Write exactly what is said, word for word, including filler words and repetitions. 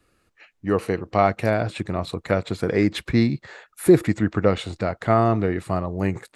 your favorite podcast. You can also catch us at H P fifty-three productions dot com. There you find a link